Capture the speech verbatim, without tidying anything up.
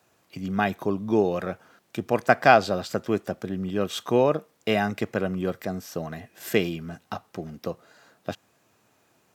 e di Michael Gore, che porta a casa la statuetta per il miglior score e anche per la miglior canzone, Fame appunto.